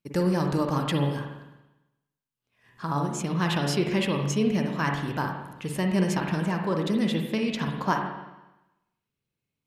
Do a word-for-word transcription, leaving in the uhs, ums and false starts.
都要多保重啊。好，闲话少叙，开始我们今天的话题吧。这三天的小长假过得真的是非常快。